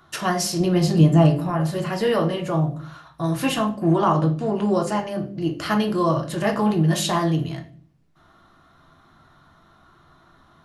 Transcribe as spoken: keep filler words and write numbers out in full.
川西那边是连在一块儿的，所以它就有那种嗯非常古老的部落在那个里，它那个九寨沟里面的山里面。